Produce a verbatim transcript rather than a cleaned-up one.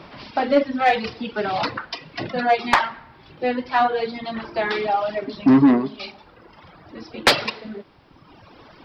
But this is where I just keep it all. So right now, we have a television and the stereo and everything. Mm-hmm. This speaker.